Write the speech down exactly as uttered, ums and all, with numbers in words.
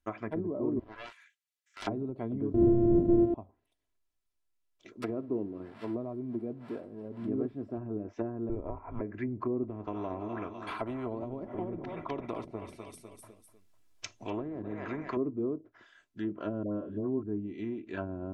فاحنا كان حلو الدور قوي. عايز اقول لك يعني ب- نيويورك آه، بجد والله. والله العظيم بجد يعني يا نيويورك. باشا سهلة سهلة، على جرين كارد هطلعه لك. حبيبي والله، هو ايه حوار الجرين كارد اصلا؟ والله يعني الجرين كارد دوت بيبقى زي زي ايه،